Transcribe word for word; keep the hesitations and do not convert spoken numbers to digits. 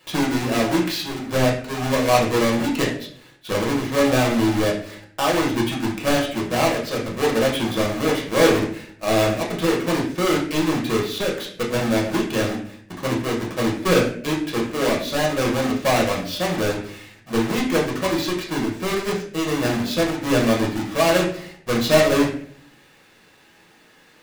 to the uh, weeks that you know, a lot of it on weekends. So it was run down the uh, hours that you could cast your ballots at the Board of Elections on Morse Road uh, up until the twenty-third, eight until six, but then that weekend, the twenty-fourth and twenty-fifth, eight till four on Saturday, one to five on Sunday. The week of the twenty-sixth through the thirtieth, eight a.m. to seven p.m. Monday through Friday. Then Saturday,